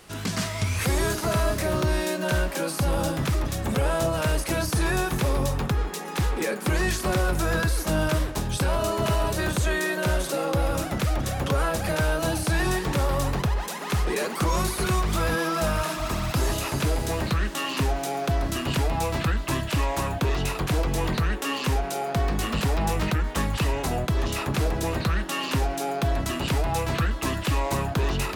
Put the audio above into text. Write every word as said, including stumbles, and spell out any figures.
Квітла калина краса, бралась красиво, як прийшла весна. Ждала дівчина, ждала, плакала сильно, як уступила.